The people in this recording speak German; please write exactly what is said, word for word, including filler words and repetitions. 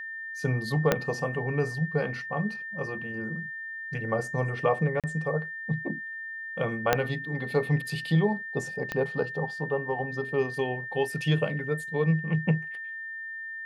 Sind super interessante Hunde, super entspannt. Also die wie die meisten Hunde schlafen den ganzen Tag. Ähm, meiner wiegt ungefähr fünfzig Kilo. Das erklärt vielleicht auch so dann, warum sie für so große Tiere eingesetzt wurden.